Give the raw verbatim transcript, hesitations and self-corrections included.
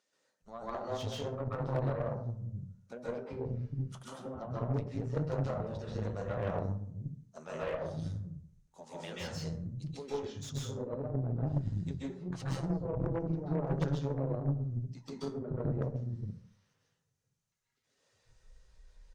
Não há nada de chegar para o amarelo. Para que não devia ser tratado esta ser amarelo. Amarelo. Com veemência. E depois, se for o balão, eu faço uma prova de lá, já chegou o balão, e tudo na verdade.